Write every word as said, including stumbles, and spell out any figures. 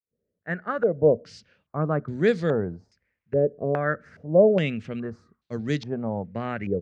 And other books are like rivers that are flowing from this original body of